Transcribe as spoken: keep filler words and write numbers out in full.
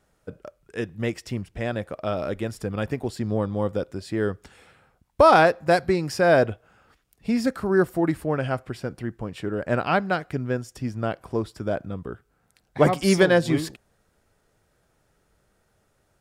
it makes teams panic uh, against him. And I think we'll see more and more of that this year. But that being said, he's a career forty-four point five percent three-point shooter, and I'm not convinced he's not close to that number. Like, Absolutely. even as you